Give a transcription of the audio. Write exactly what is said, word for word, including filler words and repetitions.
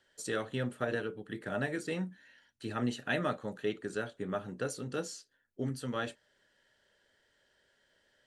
Hast du ja auch hier im Fall der Republikaner gesehen. Die haben nicht einmal konkret gesagt, wir machen das und das, um zum Beispiel